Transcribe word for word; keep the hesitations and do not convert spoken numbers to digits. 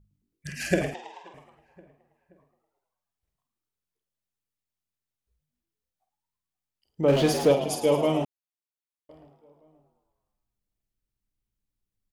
Bah, j'espère, j'espère vraiment.